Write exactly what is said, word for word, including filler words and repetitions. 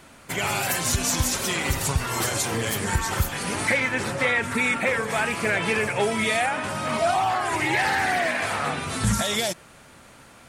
Guys, this is Steve from the Resonators. Hey, this is Dan Pete. Hey, everybody, can I get an oh yeah? Oh yeah! Hey, you guys.